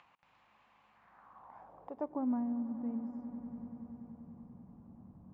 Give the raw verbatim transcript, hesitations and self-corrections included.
Кто такой Майлз Дэвис?